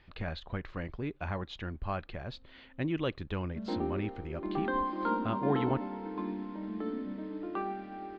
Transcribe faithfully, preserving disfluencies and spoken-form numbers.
Cast, quite frankly, a Howard Stern podcast, and you'd like to donate some money for the upkeep, uh, or you want